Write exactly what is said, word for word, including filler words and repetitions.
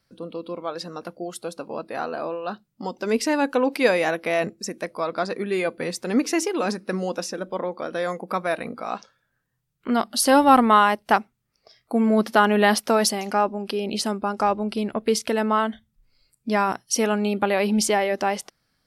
tuntuu turvallisemmalta kuusitoistavuotiaalle olla. Mutta miksei vaikka lukion jälkeen, sitten kun alkaa se yliopisto, niin miksei silloin sitten muuta sieltä porukoilta jonkun kaverinkaan? No se on varmaa, että kun muutetaan yleensä toiseen kaupunkiin, isompaan kaupunkiin opiskelemaan, ja siellä on niin paljon ihmisiä, joita ei